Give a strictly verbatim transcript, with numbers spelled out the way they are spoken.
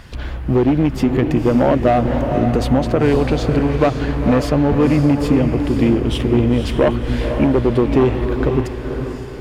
V Ribnici, kajti vemo, da, da smo starajoča se družba, ne samo v Ribnici, ampak tudi v Sloveniji sploh, in da bodo te kapacitete